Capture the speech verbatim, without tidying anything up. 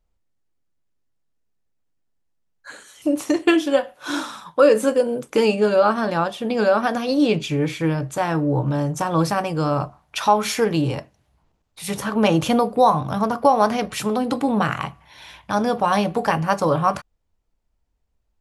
这就是我有一次跟跟一个流浪汉聊，就是那个流浪汉他一直是在我们家楼下那个超市里，就是他每天都逛，然后他逛完他也什么东西都不买，然后那个保安也不赶他走，然后他